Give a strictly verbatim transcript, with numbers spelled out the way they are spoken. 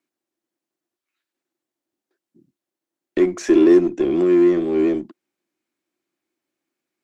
Excelente, muy bien, muy bien.